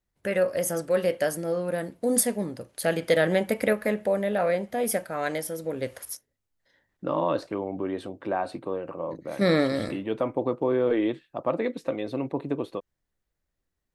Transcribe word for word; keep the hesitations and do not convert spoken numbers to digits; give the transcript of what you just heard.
pero esas boletas no duran un segundo. O sea, literalmente creo que él pone la venta y se acaban esas boletas. No, es que Bunbury es un clásico del rock, Dani. Eso Hmm. sí, yo tampoco he podido ir. Aparte que pues también son un poquito costosas.